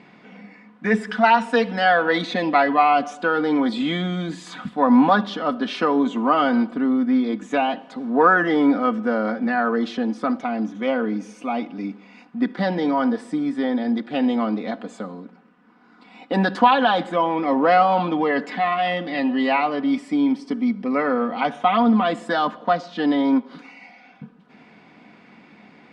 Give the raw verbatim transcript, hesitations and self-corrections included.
This classic narration by Rod Serling was used for much of the show's run, through the exact wording of the narration sometimes varies slightly, depending on the season and depending on the episode. In The Twilight Zone, a realm where time and reality seems to be blur, I found myself questioning